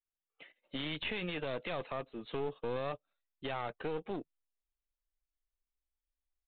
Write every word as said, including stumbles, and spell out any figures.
已确立的调查指出，和雅各布